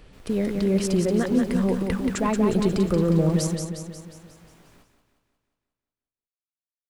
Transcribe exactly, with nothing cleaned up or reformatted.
Dear, dear Stephen, let me go. Don't drag me into deeper remorse.